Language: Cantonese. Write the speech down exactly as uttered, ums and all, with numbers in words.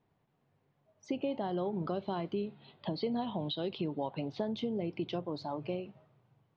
司機大佬唔該快啲，頭先喺洪水橋和平新村里跌咗部手機